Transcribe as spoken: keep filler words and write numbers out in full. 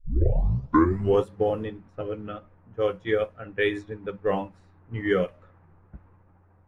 Brown was born in Savannah, Georgia and raised in the Bronx, New York.